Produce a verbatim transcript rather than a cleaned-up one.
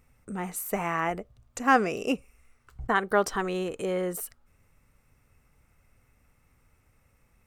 my sad tummy. Sad girl tummy is